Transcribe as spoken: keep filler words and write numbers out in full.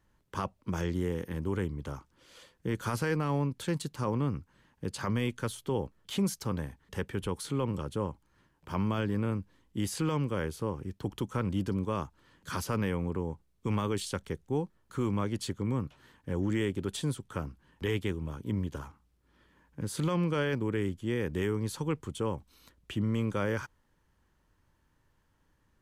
밥 말리의 노래입니다. 가사에 나온 트렌치타운은 자메이카 수도 킹스턴의 대표적 슬럼가죠. 밥 말리는 이 슬럼가에서 이 독특한 리듬과 가사 내용으로 음악을 시작했고 그 음악이 지금은 우리에게도 친숙한 레게 음악입니다. 슬럼가의 노래이기에 내용이 서글프죠. 빈민가의